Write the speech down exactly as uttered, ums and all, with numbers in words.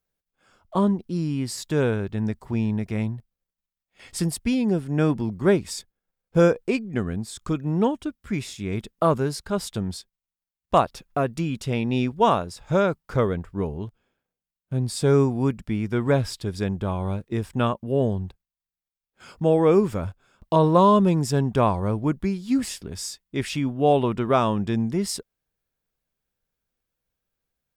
Unease stirred in the queen again, since being of noble grace, her ignorance could not appreciate others' customs. But a detainee was her current role, and so would be the rest of Zendara if not warned. Moreover, alarming Zendara would be useless if she wallowed around in this